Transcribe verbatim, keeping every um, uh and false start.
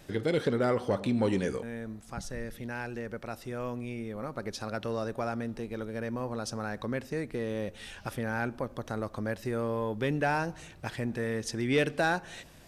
Secretario General Joaquín Mollinedo. En fase final de preparación y bueno, para que salga todo adecuadamente, que es lo que queremos por la Semana de Comercio y que al final pues, pues los comercios vendan, la gente se divierta.